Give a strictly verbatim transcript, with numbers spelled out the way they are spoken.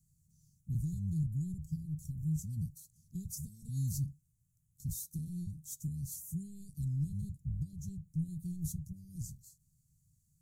within the agreed-upon coverage limits. It's that easy to stay stress-free and limit budget-breaking surprises.